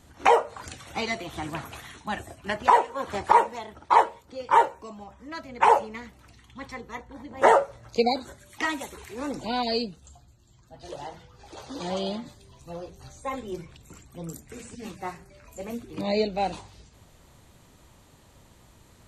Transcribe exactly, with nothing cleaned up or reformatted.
Ahí lo tienes, Alba. Bueno, lo tienes que acabas de ver que como no tiene piscina, muestra el bar, pues, ¿qué bar? Cállate, ahí. Muestra el bar. Ahí. Me voy a salir de mi piscinita de mentira. Ahí el bar.